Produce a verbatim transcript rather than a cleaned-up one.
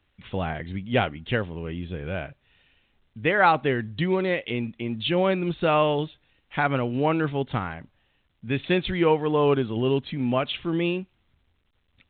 flags. We got to be careful the way you say that. They're out there doing it and enjoying themselves, having a wonderful time. The sensory overload is a little too much for me.